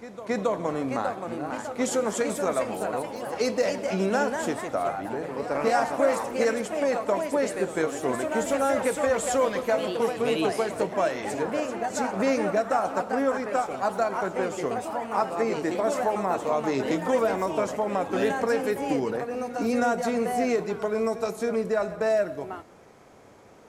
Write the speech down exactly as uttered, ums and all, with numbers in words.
che dormono in macchina, che sono senza lavoro, ed è inaccettabile che, a quest- che rispetto a queste persone, che sono anche persone che hanno costruito questo paese, si venga data priorità ad altre persone. Avete trasformato, avete, il governo ha trasformato le prefetture in agenzie di prenotazioni di albergo.